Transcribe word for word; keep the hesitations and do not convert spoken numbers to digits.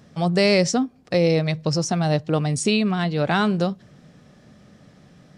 De eso, eh, mi esposo se me desploma encima llorando.